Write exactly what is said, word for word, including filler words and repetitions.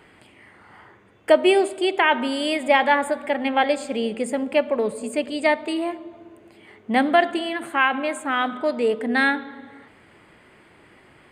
कभी उसकी ताबीज़ ज़्यादा हसद करने वाले शरीर किस्म के पड़ोसी से की जाती है। नंबर तीन, ख्वाब में सांप को देखना